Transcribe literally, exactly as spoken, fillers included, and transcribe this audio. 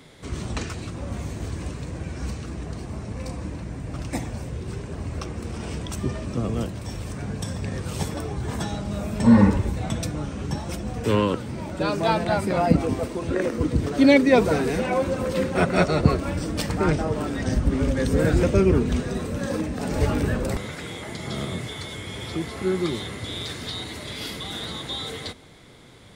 तो किनार दिया था